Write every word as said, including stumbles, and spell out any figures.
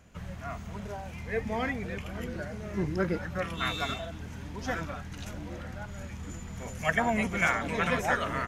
రేపు మార్నింగ్ రేపు ఓకే కూర్చోండి మొట్ట ముందుకున్నా